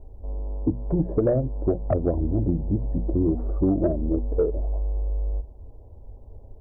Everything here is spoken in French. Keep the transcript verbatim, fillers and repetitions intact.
Et tout cela pour avoir voulu discuter au flot un notaire.